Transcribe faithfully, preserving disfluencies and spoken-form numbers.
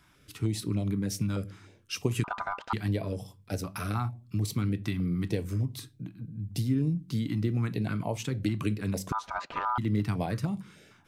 höchst unangemessene Sprüche, die einen ja auch, also A, muss man mit dem mit der Wut dealen, die in dem Moment in einem aufsteigt, B, bringt einen das Millimeter weiter.